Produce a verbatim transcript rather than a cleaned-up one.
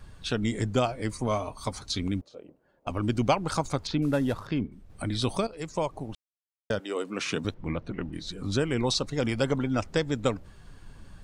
שאני אדע איפה החפצים נמצאים. אבל מדובר בחפצים נייחים. אני זוכר איפה הקורס אני אוהב לשבת מול הטלוויזיה. זה ללא ספק, אני יודע גם לנתב את דרכו.